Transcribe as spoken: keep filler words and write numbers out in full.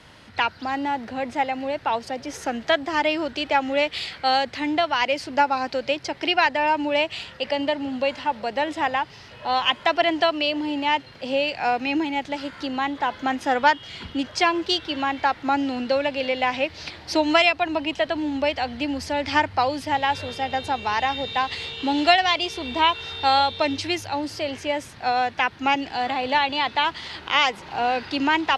तापमानात घट झाल्यामुळे पावसाची संततधारही होती, त्यामुळे थंड वारेसुद्धा वाहत होते। चक्रीवादळामुळे एकंदर मुंबईत हा बदल झाला। आत्तापर्यंत मे महिन्यात हे मे महिन्यातलं हे किमान तापमान सर्वात निच्चांकी किमान तापमान नोंदवलं गेलेलं आहे। सोमवारी आपण बघितलं तर मुंबईत अगदी मुसळधार पाऊस झाला, सोसाट्याचा वारा होता। मंगळवारी सुद्धा पंचवीस अंश सेल्सिअस तापमान राहिलं आणि आता आज किमान